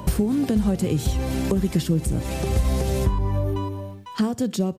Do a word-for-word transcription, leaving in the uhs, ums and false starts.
Ton bin heute ich, Ulrike Schulze. Harte Job,